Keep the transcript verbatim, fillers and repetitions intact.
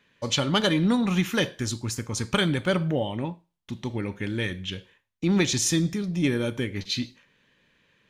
social magari non riflette su queste cose, prende per buono tutto quello che legge. Invece sentir dire da te che ci